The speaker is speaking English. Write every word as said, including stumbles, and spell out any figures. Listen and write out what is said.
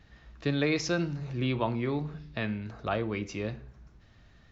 Finlayson Lee Wung Yew and Lai Weijie